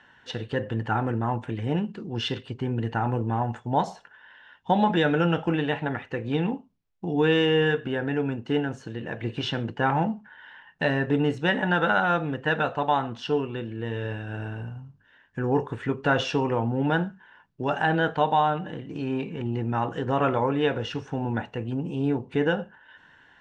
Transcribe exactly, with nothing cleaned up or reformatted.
شركات بنتعامل معاهم في الهند وشركتين بنتعامل معاهم في مصر. هم بيعملوا لنا كل اللي احنا محتاجينه وبيعملوا مينتيننس للابليكيشن بتاعهم. آه، بالنسبة لي انا بقى متابع طبعا شغل الورك فلو بتاع الشغل عموما، وانا طبعا الايه اللي مع الادارة العليا بشوف هم محتاجين ايه وكده.